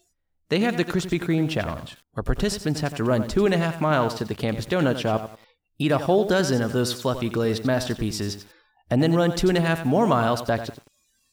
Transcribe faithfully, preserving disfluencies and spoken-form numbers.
They have the Krispy Kreme Challenge, where participants have to run two and a half miles to the campus donut shop, eat a whole dozen of those fluffy glazed masterpieces, and then run two and a half more miles back to...